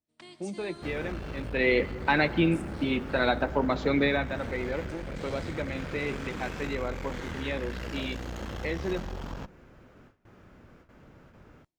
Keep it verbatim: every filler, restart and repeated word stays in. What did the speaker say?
punto de quiebre entre Anakin y tras la transformación de Darth Vader fue básicamente dejarse llevar por sus miedos y él se